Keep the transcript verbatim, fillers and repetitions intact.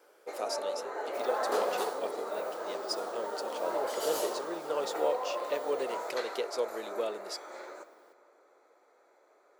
Fascinating. If you'd like to watch it, I've got a link in the episode notes. I highly recommend it. It's a really nice watch. Everyone in it kind of gets on really well in this